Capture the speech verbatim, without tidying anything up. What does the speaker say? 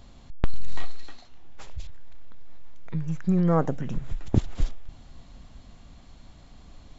Нет, не надо, блин.